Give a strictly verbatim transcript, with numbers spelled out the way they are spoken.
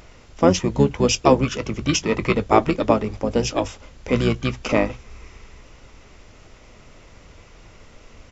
Funds will go towards outreach activities to educate the public about the importance of palliative care.